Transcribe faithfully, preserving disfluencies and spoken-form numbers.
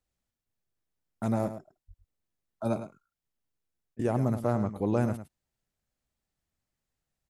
انا انا يا عم انا فاهمك والله، انا